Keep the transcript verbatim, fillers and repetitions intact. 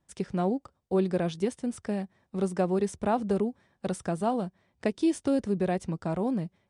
наук Ольга Рождественская в разговоре с правда точка ру рассказала, какие стоит выбирать макароны